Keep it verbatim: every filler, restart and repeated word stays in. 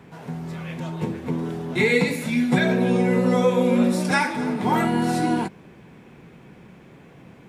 If you ever need a road, it's like a one.